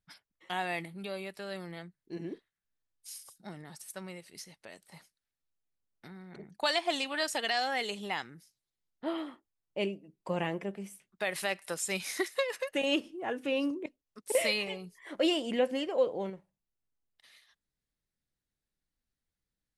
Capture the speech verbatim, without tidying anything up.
A ver, yo, yo te doy una. Ujú. Bueno, esto está muy difícil, espérate. Mm, ¿Cuál es el libro sagrado del Islam? ¡Ah! El Corán creo que es. Perfecto, sí. Sí, al fin. Sí. Oye, ¿y lo has leído o, o no?